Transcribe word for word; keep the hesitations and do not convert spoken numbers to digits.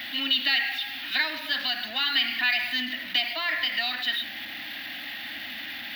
Comunități, vreau să văd oameni care sunt departe de orice